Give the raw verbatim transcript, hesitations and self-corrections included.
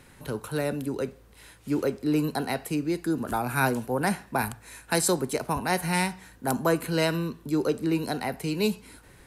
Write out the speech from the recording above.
thầu claim u ích u ích link en ép tê viết cứ một đó là hai bằng phố nè bạn hay số bởi chạy phòng đáy tha đầm bay claim u ích link en ép tê ní